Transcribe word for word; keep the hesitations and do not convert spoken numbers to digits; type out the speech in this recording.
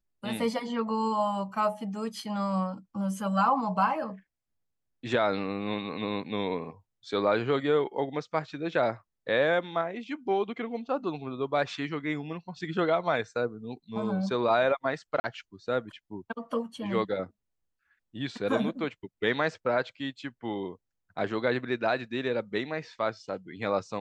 Você Hum, já jogou Call of Duty no, no celular, o mobile? já no, no, no- no celular eu joguei algumas partidas já. É mais de boa do que no computador. No computador eu baixei, joguei uma e não consegui jogar mais, sabe? No, no Aham. celular era mais prático, sabe? Tipo, É o touch, de né? jogar. Isso, era no touch, tipo, bem mais prático e, tipo, a jogabilidade dele era bem mais fácil, sabe? Em relação